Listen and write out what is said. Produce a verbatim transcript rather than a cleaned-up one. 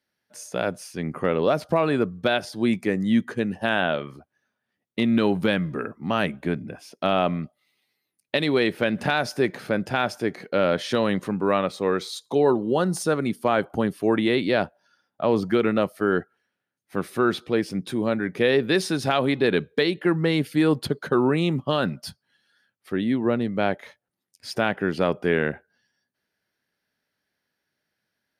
That's, that's incredible. That's probably the best weekend you can have in November. My goodness. Um, anyway, fantastic, fantastic uh, showing from Baranosaurus. Scored one seventy-five point four eight. Yeah, that was good enough for, for first place in two hundred K. This is how he did it. Baker Mayfield to Kareem Hunt. For you running back stackers out there,